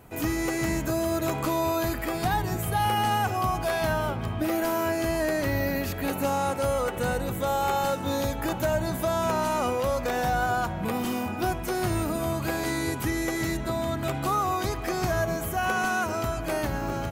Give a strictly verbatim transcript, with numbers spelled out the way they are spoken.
दोनों को एक अरसा हो गया, मेरा ये इश्क था दो तरफा, अब एक तरफा हो गया। मोहब्बत हो गई थी दोनों को एक अरसा हो गया।